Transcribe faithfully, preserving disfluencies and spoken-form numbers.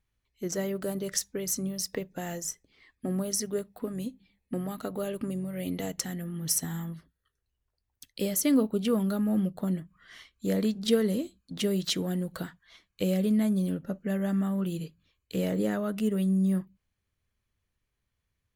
eza Uganda Express Newspapers mu mwezi gw'ekkumi mu mwaka gwa lukumi mu lwenda ataano mu musanvu. Eyasinga okugiwongamu omukono yali Jole Joy Kiwanuka eyali nannyini olupapula lw'amawulire eyali awagirwa ennyo.